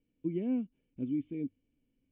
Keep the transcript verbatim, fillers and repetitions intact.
Oh yeah, as we say in